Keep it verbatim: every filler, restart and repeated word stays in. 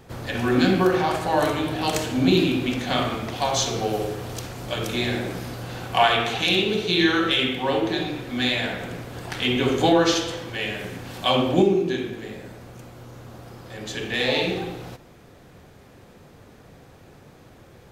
And remember how far you helped me become possible again. I came here a broken man, a divorced man, a wounded man. And today,